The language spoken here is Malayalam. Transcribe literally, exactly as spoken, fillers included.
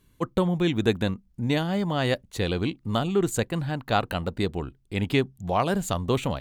ഓട്ടോമൊബൈൽ വിദഗ്ധൻ ന്യായമായ ചെലവിൽ നല്ലൊരു സെക്കൻഡ് ഹാൻഡ് കാർ കണ്ടെത്തിയപ്പോൾ എനിക്ക് വളരെ സന്തോഷമായി.